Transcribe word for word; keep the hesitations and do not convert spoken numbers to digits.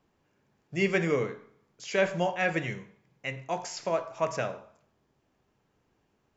Niven Road Strathmore Avenue and Oxford Hotel